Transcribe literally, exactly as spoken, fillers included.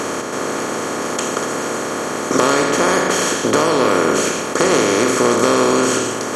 My tax dollars pay for those